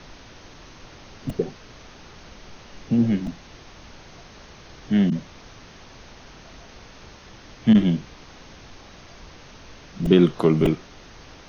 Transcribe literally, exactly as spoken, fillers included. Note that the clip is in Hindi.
ठीक है। हुँ, हुँ। हुँ। हुँ, हुँ। बिल्कुल, बिल